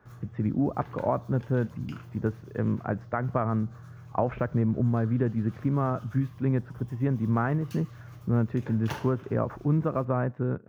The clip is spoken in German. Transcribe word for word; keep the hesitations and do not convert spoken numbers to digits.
die C D U-Abgeordnete, die, die das ähm, als dankbaren Aufschlag nehmen, um mal wieder diese Klimawüstlinge zu kritisieren, die meine ich nicht, sondern natürlich den Diskurs eher auf unserer Seite